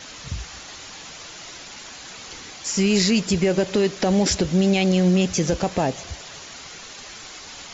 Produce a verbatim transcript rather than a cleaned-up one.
Свяжи, тебя готовят к тому, чтобы меня не уметь и закопать.